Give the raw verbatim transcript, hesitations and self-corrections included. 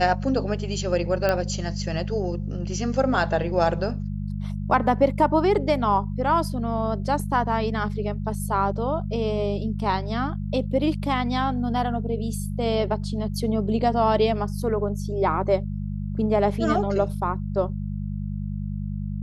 appunto come ti dicevo riguardo alla vaccinazione, tu mh, ti sei informata al riguardo? Guarda, per Capoverde no, però sono già stata in Africa in passato e in Kenya e per il Kenya non erano previste vaccinazioni obbligatorie, ma solo consigliate, quindi alla fine Ah, non ok. l'ho fatto.